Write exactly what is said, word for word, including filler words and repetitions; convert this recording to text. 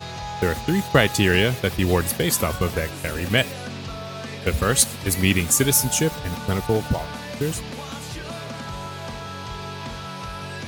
There are three criteria that the awards based off of that Carey met. The first is meeting citizenship and clinical qualifiers.